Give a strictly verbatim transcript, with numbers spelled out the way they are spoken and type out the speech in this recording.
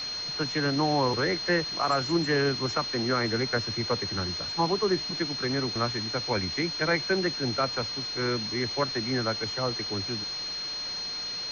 Tot cele nouă proiecte ar ajunge vreo șapte milioane de lei ca să fie toate finalizate. Am avut o discuție cu premierul la ședința coaliției, era extrem de cântat și a spus că e foarte bine dacă și alte consilii